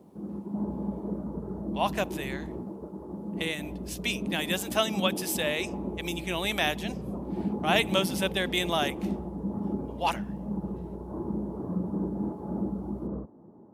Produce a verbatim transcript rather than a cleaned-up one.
walk up there and speak. Now, he doesn't tell him what to say. I mean, you can only imagine, right? Moses up there being like, water.